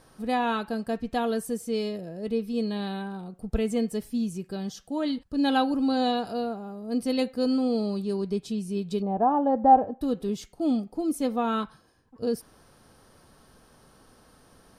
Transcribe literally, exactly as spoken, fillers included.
vrea ca în capitală să se revină cu prezență fizică în școli. Până la urmă, înțeleg că nu e o decizie generală, dar totuși, cum, cum se va...